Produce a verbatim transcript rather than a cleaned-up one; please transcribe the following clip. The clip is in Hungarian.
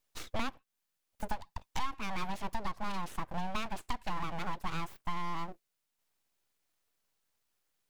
mert értelmezésre tudok nagyon sok mindent, és tök jó lenne, hogyha ezt